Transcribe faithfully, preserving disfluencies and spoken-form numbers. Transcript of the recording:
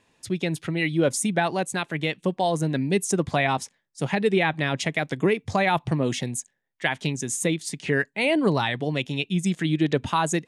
this weekend's premier U F C bout. Let's not forget, football is in the midst of the playoffs, so head to the app now, check out the great playoff promotions. DraftKings is safe, secure, and reliable, making it easy for you to deposit